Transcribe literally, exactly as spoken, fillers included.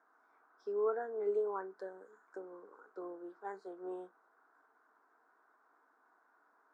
He wouldn't really want to to, to be friends with me.